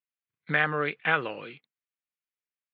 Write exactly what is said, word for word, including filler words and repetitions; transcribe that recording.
Memory alloy.